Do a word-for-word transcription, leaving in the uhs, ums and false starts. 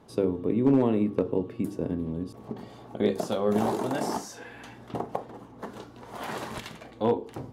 So, but you wouldn't want to eat the whole pizza anyways. Okay, so we're gonna open this. Oh,